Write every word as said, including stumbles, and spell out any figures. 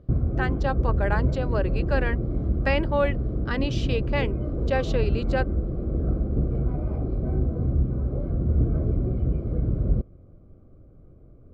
तांच्या पकडांचें वर्गीकरण पेनहोल्ड आनी शेकहँड च्या शैलींच्या